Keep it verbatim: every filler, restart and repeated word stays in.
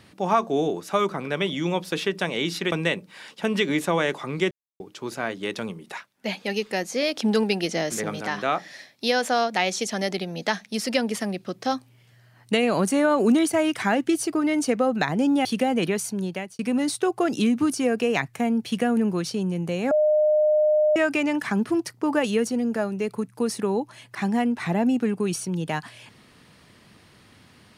포하고 서울 강남의 유흥업소 실장 A씨를 건넨 현직 의사와의 관계도 조사할 예정입니다. 네, 여기까지 김동빈 기자였습니다. 네, 감사합니다. 이어서 날씨 전해드립니다. 이수경 기상 리포터. 네, 어제와 오늘 사이 가을비치고는 제법 많은 양 비가 내렸습니다. 지금은 수도권 일부 지역에 약한 비가 오는 곳이 있는데요. 지역에는 강풍특보가 이어지는 가운데 곳곳으로 강한 바람이 불고 있습니다.